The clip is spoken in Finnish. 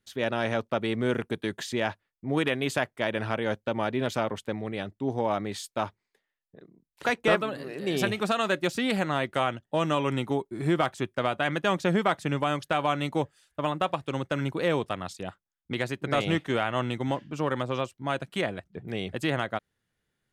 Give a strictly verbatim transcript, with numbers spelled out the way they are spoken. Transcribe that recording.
kasvien aiheuttavia myrkytyksiä, muiden nisäkkäiden harjoittamaa dinosaurusten munien tuhoamista. Kaikkea, no, niin. Sä niin kuin sanot, että jo siihen aikaan on ollut niin kuin hyväksyttävää, tai en tiedä, onko se hyväksynyt vai onko tämä vaan niin kuin, tavallaan tapahtunut, mutta tämmöinen niin kuin eutanasia, mikä sitten taas niin. nykyään on niin kuin suurimmassa osassa maita kielletty. Niin. Et siihen aikaan